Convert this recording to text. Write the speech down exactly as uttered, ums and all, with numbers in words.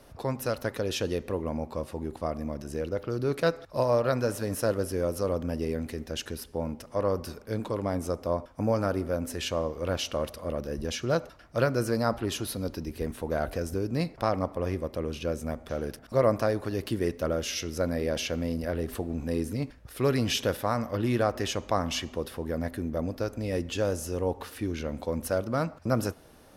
Koncertekkel és egyéb programokkal fogjuk várni majd az érdeklődőket. A rendezvény szervezője az Arad Megyei Önkéntes Központ, Arad önkormányzata, a Molnár Events és a Restart Arad Egyesület. A rendezvény április huszonötödikén fog elkezdődni, pár nappal a hivatalos Jazz Nap előtt. Garantáljuk, hogy egy kivételes zenei esemény elé fogunk nézni. Florin Stefán a lírát és a pánsipot fogja nekünk bemutatni egy jazz rock fusion koncertben. Nemzet